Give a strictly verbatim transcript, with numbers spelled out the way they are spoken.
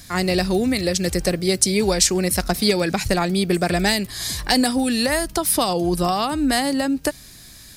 عن له من لجنة التربية والشؤون الثقافية والبحث العلمي بالبرلمان أنه لا تفاوض ما لم ت...